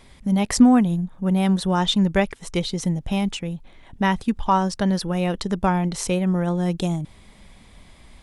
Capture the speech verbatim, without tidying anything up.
The next morning, when Anne was washing the breakfast dishes in the pantry, Matthew paused on his way out to the barn to say to Marilla again,